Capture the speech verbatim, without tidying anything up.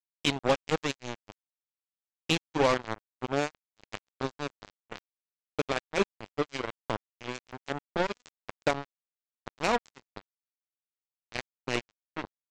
in whatever you do. If you are an entrepreneur, business, but like I said, you are something and for some now like